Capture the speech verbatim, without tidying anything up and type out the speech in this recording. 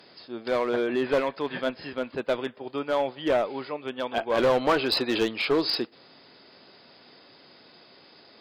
vers le, les alentours du vingt-six vingt-sept avril pour donner envie à, aux gens de venir nous voir? Alors moi je sais déjà une chose, c'est